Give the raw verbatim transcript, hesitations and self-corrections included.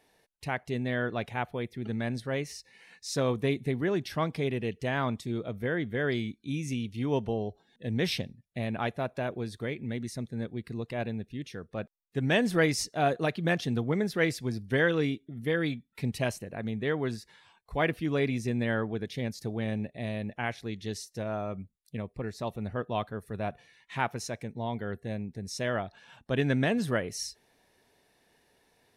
tacked in there like halfway through the men's race. So they, they really truncated it down to a very, very easy, viewable mission. And I thought that was great and maybe something that we could look at in the future. But the men's race, uh, like you mentioned, the women's race was very, very contested. I mean, there was quite a few ladies in there with a chance to win, and Ashley just, um, you know, put herself in the hurt locker for that half a second longer than than Sarah. But in the men's race,